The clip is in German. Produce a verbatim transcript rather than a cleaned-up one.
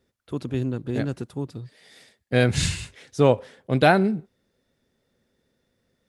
Tote, behinderte, behinderte ja. Tote. Ähm, so, und dann